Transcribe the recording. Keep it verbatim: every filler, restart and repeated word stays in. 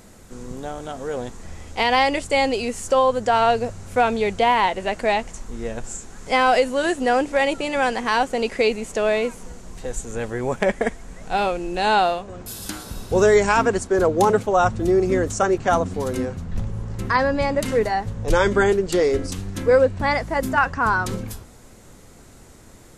No, not really. And I understand that you stole the dog from your dad, is that correct? Yes. Now, is Louis known for anything around the house? Any crazy stories? Pisses everywhere. Oh, no. Well, there you have it. It's been a wonderful afternoon here in sunny California. I'm Amanda Fruta. And I'm Brandon James. We're with Planet Pets dot com.